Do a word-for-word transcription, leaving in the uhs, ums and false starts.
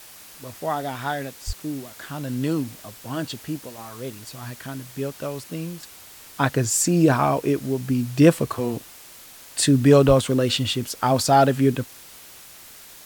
before I got hired at the school, I kind of knew a bunch of people already. So I had kind of built those things. I could see how it would be difficult to build those relationships outside of your department.